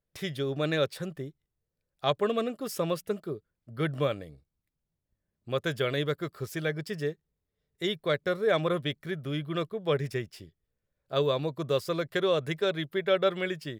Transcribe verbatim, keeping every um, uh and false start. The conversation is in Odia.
ଏଠି ଯୋଉମାନେ ଅଛନ୍ତି, ଆପଣମାନଙ୍କୁ ସମସ୍ତଙ୍କୁ ଗୁଡ୍ ମର୍ଣ୍ଣିଂ । ମତେ ଜଣେଇବାକୁ ଖୁସି ଲାଗୁଚି ଯେ ଏଇ କ୍ୱାର୍ଟରରେ ଆମର ବିକ୍ରି ଦୁଇଗୁଣକୁ ବଢ଼ିଯାଇଚି, ଆଉ ଆମକୁ ଦଶ ଲକ୍ଷ ରୁ ଅଧିକ ରିପିଟ୍ ଅର୍ଡର ମିଳିଚି ।